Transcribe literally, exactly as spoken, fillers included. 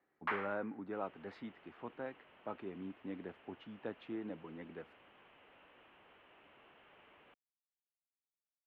mobilem udělat desítky fotek, pak je mít někde v počítači nebo někde v